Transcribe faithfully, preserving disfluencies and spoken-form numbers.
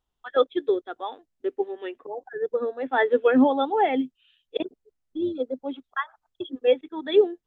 Eu te dou, tá bom? Depois a mamãe compra, depois a mamãe faz. Eu vou enrolando ele. Esse dia, depois de quatro meses que eu dei um.